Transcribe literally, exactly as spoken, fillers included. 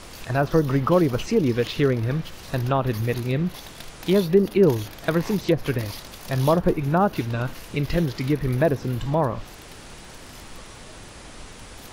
And as for Grigori Vasilievich hearing him and not admitting him, he has been ill ever since yesterday, and Marfa Ignatievna intends to give him medicine tomorrow.